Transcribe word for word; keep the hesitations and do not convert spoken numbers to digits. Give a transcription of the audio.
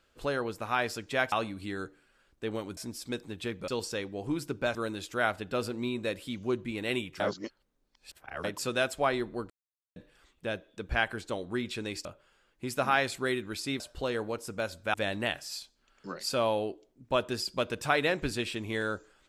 player was the highest, like Jack's value here. They went with Smith-Njigba. Still say, well, who's the best in this draft? It doesn't mean that he would be in any draft. Right? So that's why you're, we're that the Packers don't reach, and they he's the highest rated receiver player. What's the best? Van Ness. Right. So, but this, but the tight end position here,